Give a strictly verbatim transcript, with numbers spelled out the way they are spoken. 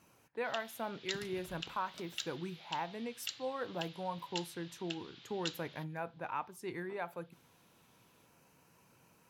There are some areas and pockets that we haven't explored, like going closer to, towards like another the opposite area. I feel like